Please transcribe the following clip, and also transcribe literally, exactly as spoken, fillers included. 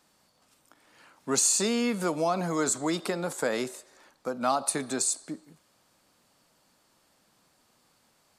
Receive the one who is weak in the faith, but not to dispute.